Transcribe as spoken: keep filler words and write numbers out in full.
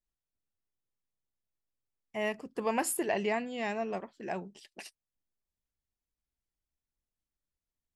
آه كنت بمثل قال يعني انا اللي اروح في الاول.